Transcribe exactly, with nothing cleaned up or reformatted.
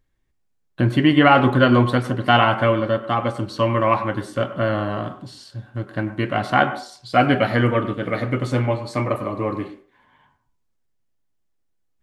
كان في بيجي بعده كده اللي هو مسلسل بتاع العتاولة ده بتاع باسم سمرة وأحمد السقا. س- كان بيبقى ساعات ساعات بيبقى حلو برضه كده، بحب باسم سمرة في الأدوار دي.